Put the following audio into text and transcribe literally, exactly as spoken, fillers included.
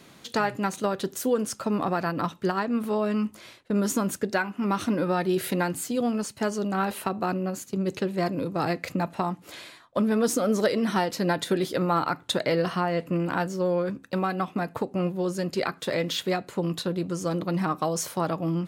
gestalten, dass Leute zu uns kommen, aber dann auch bleiben wollen. Wir müssen uns Gedanken machen über die Finanzierung des Personalverbandes. Die Mittel werden überall knapper. Und wir müssen unsere Inhalte natürlich immer aktuell halten. Also immer noch mal gucken, wo sind die aktuellen Schwerpunkte, die besonderen Herausforderungen.